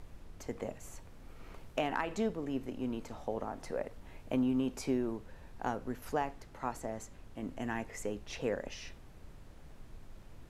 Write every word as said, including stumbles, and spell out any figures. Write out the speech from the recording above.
to this. And I do believe that you need to hold on to it, and you need to uh, reflect, process, and, and I say cherish